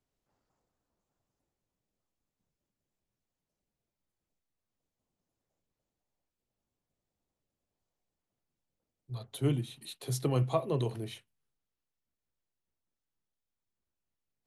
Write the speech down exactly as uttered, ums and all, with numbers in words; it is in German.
Natürlich, ich teste meinen Partner doch nicht.